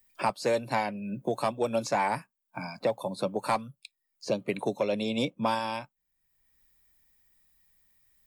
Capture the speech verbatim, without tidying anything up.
รับเชิญท่านผู้คำอวนนนสาอ่าเจ้าของสวนผู้คำซึ่งเป็นคู่กรณีนี้มา